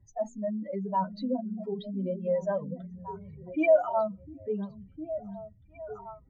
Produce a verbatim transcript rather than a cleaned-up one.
specimen is about two hundred forty million years old. Here are the